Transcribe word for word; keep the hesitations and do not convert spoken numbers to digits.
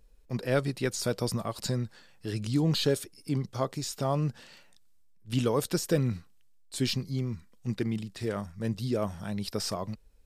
Und er wird jetzt zweitausendachtzehn Regierungschef in Pakistan. Wie läuft es denn zwischen ihm und dem Militär, wenn die ja eigentlich das Sagen?